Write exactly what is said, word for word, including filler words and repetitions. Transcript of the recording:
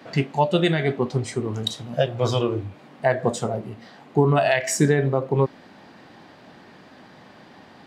ঠিক কতদিন আগে প্রথম শুরু হয়েছিল? এক বছর আগে। এক বছর আগে কোনো অ্যাক্সিডেন্ট বা কোনো